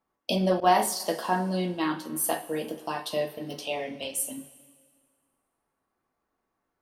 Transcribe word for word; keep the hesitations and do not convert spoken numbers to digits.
In the west, the Kunlun Mountains separate the plateau from the Tarim Basin.